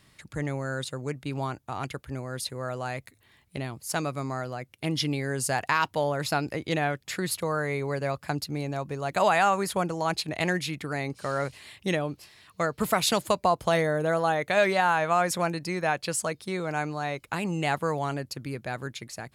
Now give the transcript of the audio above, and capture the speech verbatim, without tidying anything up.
entrepreneurs or would-be want entrepreneurs who are like, you know, some of them are like engineers at Apple or something, you know, true story, where they'll come to me and they'll be like, oh, I always wanted to launch an energy drink, or, a, you know, or a professional football player. They're like, oh, yeah, I've always wanted to do that just like you. And I'm like, I never wanted to be a beverage exec.